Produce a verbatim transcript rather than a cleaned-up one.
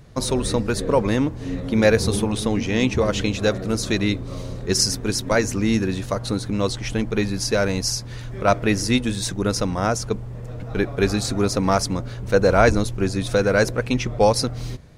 Uma solução para esse problema, que merece uma solução urgente. Eu acho que a gente deve transferir esses principais líderes de facções criminosas que estão em presídios cearenses para presídios de segurança máxima, presídios de segurança máxima federais, não os presídios federais, para que a gente possa